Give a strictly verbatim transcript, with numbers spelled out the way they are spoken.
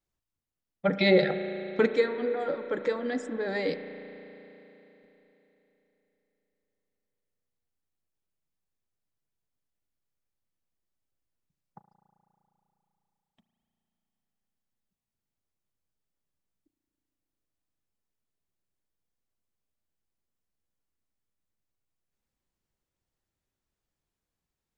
Porque, porque aún no, porque aún no es un bebé.